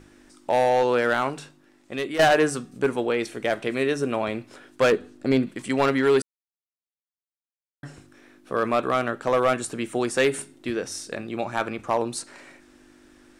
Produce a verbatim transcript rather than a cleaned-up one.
all the way around. And it, yeah, it is a bit of a ways for gaffer tape. I mean, it is annoying, but I mean, if you want to be really for a mud run or color run just to be fully safe, do this and you won't have any problems.